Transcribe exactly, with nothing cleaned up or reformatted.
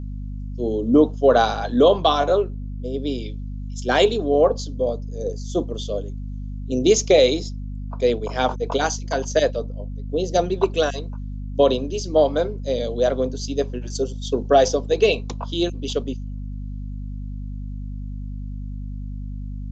to look for a long barrel, maybe slightly worse, but uh, super solid. In this case, okay, we have the classical set of, of the Queen's Gambit decline, but in this moment, uh, we are going to see the first sur surprise of the game. Here, Bishop B four.